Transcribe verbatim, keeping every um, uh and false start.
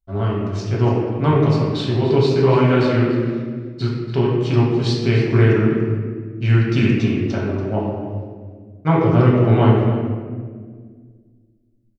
ないんですけど、なんかその仕事してる間中、ずっと記録してくれるユーティリティみたいなのは、なんか誰かうまいこと